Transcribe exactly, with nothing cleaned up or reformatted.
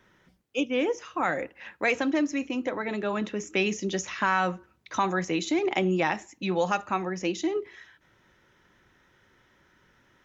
It is hard, right? Sometimes we think that we're going to go into a space and just have conversation. And yes, you will have conversation.